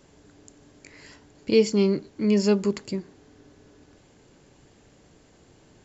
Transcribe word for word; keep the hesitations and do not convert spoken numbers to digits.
песня незабудки